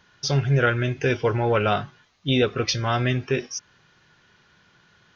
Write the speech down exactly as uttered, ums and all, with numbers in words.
Son generalmente de forma ovalada y de aproximadamente